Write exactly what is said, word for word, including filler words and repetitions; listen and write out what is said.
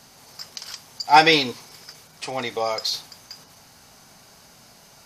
I mean, twenty bucks.